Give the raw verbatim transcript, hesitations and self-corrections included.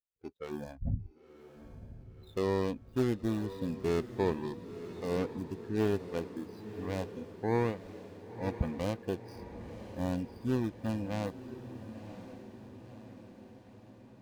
tutorial. So here we'll be using the for loop. So it will be created like this. You have the for, open brackets, and here we can write